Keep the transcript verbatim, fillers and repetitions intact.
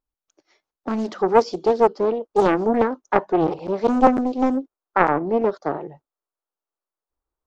On y trouve aussi deux hôtels et un moulin appelé Heringermühlen à Mellerthal.